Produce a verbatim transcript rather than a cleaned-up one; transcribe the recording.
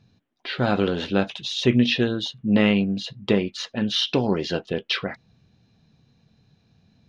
Travelers left signatures, names, dates, and stories of their trek.